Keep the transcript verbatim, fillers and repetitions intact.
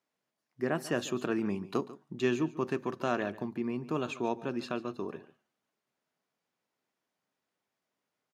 Grazie al suo tradimento, Gesù poté portare a compimento la sua opera di Salvatore.